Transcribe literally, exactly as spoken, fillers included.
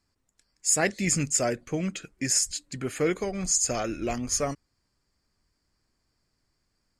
Seit diesem Zeitpunkt ist die Bevölkerungszahl langsam